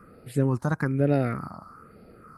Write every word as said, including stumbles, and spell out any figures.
زي ما قلت لك ان انا